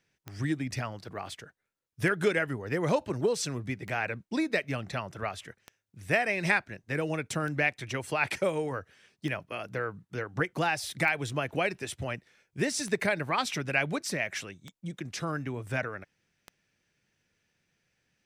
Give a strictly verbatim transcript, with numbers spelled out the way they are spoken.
really talented roster. They're good everywhere. They were hoping Wilson would be the guy to lead that young, talented roster. That ain't happening. They don't want to turn back to Joe Flacco or, you know, uh, their their break glass guy was Mike White at this point. This is the kind of roster that I would say, actually, you can turn to a veteran.